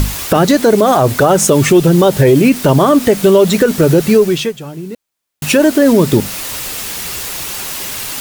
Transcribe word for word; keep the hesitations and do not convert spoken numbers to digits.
તાજેતરમાં અવકાશ સંશોધનમાં થયેલી તમામ ટેકનોલોજીકલ પ્રગતિઓ વિશે જાણીને આશ્ચર્ય થયું હતું.